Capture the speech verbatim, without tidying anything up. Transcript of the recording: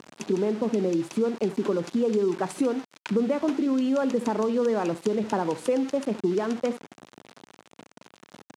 instrumentos de medición en psicología y educación, donde ha contribuido al desarrollo de evaluaciones para docentes, estudiantes